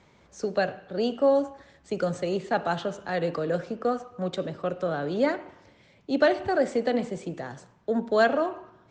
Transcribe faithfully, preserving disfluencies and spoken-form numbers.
súper ricos. Si conseguís zapallos agroecológicos, mucho mejor todavía. Y para esta receta necesitas un puerro,